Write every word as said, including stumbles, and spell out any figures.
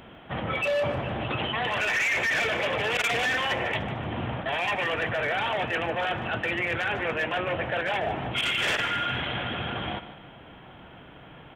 No, pues lo descargamos, y a lo mejor hasta que llegue el ángulo, además lo descargamos.